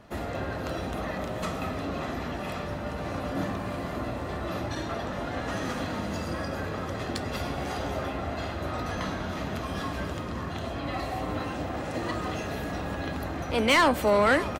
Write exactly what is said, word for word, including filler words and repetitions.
And now for